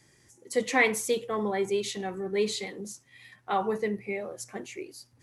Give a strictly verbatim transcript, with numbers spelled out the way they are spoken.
to try and seek normalization of relations uh, with imperialist countries.